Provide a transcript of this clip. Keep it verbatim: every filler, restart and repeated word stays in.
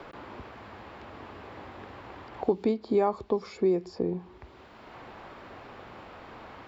купить яхту в швеции